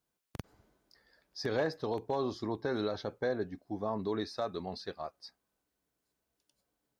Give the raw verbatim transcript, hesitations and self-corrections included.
Ses restes reposent sous l'autel de la chapelle du couvent d'Olesa de Montserrat.